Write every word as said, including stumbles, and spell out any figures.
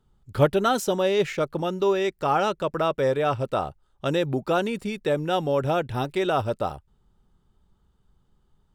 ઘટના સમયે શકમંદોએ કાળા કપડાં પહેર્યા હતા અને બુકાનીથી તેમના મોઢા ઢાંકેલા હતા.